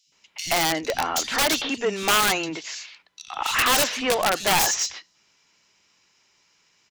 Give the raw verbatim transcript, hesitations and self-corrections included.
and uh, try to keep in mind uh, how to feel our best